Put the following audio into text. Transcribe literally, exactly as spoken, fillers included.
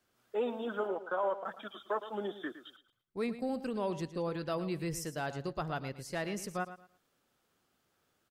em nível local a partir dos próprios municípios. O encontro no auditório da Universidade do Parlamento Cearense vai...